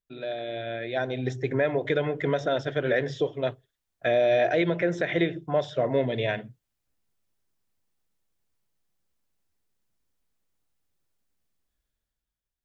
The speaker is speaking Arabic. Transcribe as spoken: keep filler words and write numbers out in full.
يعني الاستجمام وكده ممكن مثلا اسافر العين السخنه. آه، اي مكان ساحلي في مصر عموما يعني.